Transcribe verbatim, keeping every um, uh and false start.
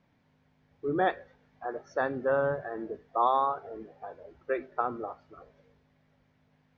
We met Alexander and the bar and had a great time last night.